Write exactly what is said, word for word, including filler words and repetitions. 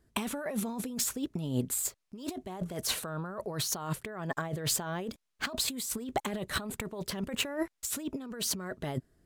Ever-evolving sleep needs. Need a bed that's firmer or softer on either side? Helps you sleep at a comfortable temperature? Sleep Number Smart Bed